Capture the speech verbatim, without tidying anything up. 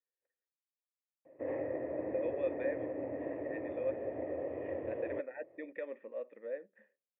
اللي هو فاهم، يعني اللي هو انا تقريبا قعدت يوم كامل في القطر فاهم.